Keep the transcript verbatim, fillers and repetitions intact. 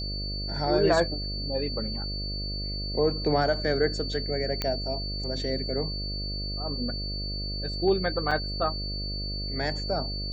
हाँ school life school. मेरी बढ़िया। और तुम्हारा फेवरेट सब्जेक्ट वगैरह क्या था, थोड़ा शेयर करो। हाँ, मैं- स्कूल में तो मैथ्स था। मैथ्स था।